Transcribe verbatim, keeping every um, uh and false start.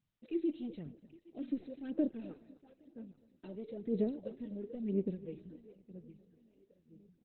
किसी खींचा और फुसफुसाकर कहा, आगे चलते जाओ और फिर मुड़कर मेरी तरफ देखना।